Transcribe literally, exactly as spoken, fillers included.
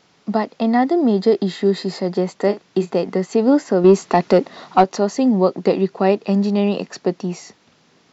But another major issue she suggested is that the civil service started outsourcing work that required engineering expertise